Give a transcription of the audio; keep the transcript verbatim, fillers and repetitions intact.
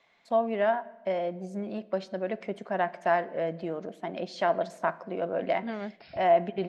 Sonra, eee, dizinin ilk başında böyle kötü karakter, eee, diyoruz. Hani eşyaları saklıyor böyle, Evet. eee, birileri